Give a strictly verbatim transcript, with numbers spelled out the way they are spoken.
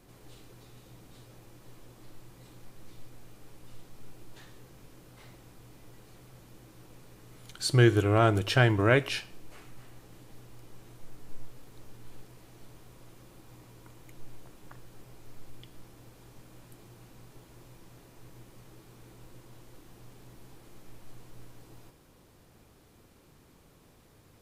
Smooth it around the chamber edge.